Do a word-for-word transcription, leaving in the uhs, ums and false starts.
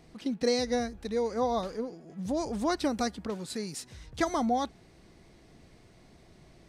o que entrega, entendeu? Eu, ó, eu vou, vou adiantar aqui pra vocês que é uma moto